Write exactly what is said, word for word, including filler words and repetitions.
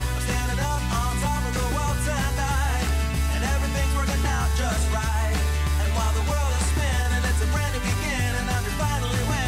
I'm standing up on top of the world tonight, and everything's working out just right. And while the world is spinning, it's a brand new beginning. I'm your finally win.